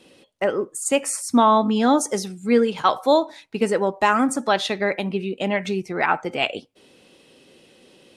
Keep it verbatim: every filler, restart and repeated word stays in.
six small meals is really helpful because it will balance the blood sugar and give you energy throughout the day.